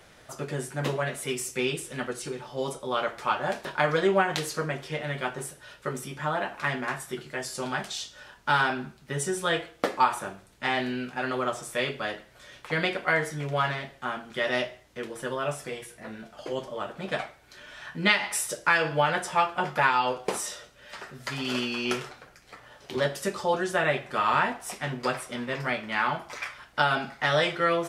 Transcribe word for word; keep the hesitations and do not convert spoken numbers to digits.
because number one, it saves space, and number two, it holds a lot of product. I really wanted this for my kit, and I got this from Z Palette at IMATS. Thank you guys so much. Um, this is like awesome, and I don't know what else to say, but if you're a makeup artist and you want it, um, get it. It will save a lot of space and hold a lot of makeup. Next, I want to talk about the lipstick holders that I got and what's in them right now. Um, L A Girl